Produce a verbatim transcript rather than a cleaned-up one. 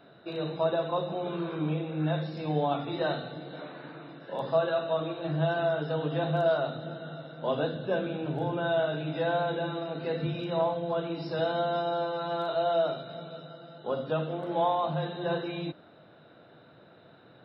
خلقكم من نفس واحدة وخلق منها زوجها وبث منهما رجالا كثيرا ونساء واتقوا الله الذي